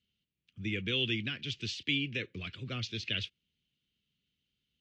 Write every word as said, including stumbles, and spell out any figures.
the ability, not just the speed that like, oh gosh, this guy's